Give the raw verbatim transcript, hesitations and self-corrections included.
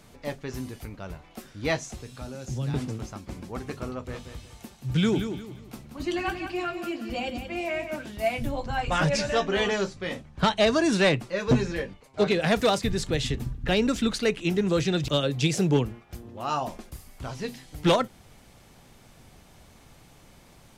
F is in different color. Yes, the color stands Wonderful. for something. What is the color of F? Blue. Blue. मुझे लगा क्योंकि हम ये red पे है तो red होगा. बाकी सब red है उस पे. हाँ, ever is red. Ever is red. Okay, I have to ask you this question. Kind of looks like Indian version of uh, Jason Bourne. Wow. Does it? Plot.